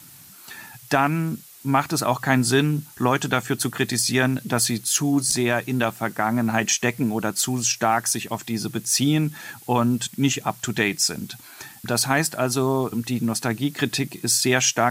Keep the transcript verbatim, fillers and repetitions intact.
dann macht es auch keinen Sinn, Leute dafür zu kritisieren, dass sie zu sehr in der Vergangenheit stecken oder zu stark sich auf diese beziehen und nicht up-to-date sind. Das heißt also, die Nostalgiekritik ist sehr stark